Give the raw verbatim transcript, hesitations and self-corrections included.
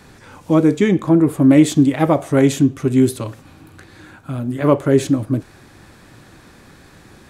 or that during control formation the evaporation produced, or uh, the evaporation of material